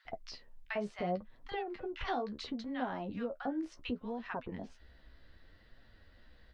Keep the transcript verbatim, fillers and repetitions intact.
I said that I am compelled to deny your unspeakable happiness.